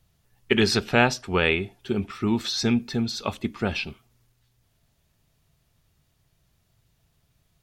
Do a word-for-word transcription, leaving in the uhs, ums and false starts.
It is a fast way to improve symptoms of depression.